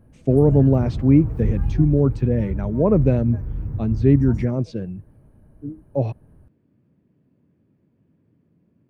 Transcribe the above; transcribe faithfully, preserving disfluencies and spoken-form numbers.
four of them last week. They had two more today. Now, one of them on Xavier Johnson, oh,